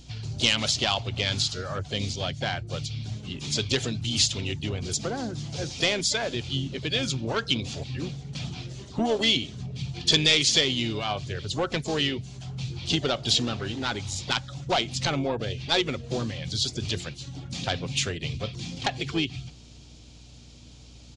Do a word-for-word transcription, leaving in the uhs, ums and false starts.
gamma scalp against or, or things like that. But it's a different beast when you're doing this. But uh, as Dan said, if you, if it is working for you, who are we to naysay you out there? If it's working for you, keep it up. Just remember, you're not it's not quite. It's kind of more of a, not even a poor man's. It's just a different type of trading. But technically,